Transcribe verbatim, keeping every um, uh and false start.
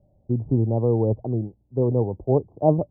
She was never with, I mean, there were no reports of